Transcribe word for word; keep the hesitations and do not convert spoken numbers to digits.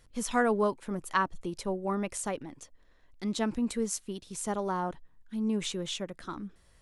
His heart awoke from its apathy to a warm excitement, and jumping to his feet, he said aloud, "I knew she was sure to come."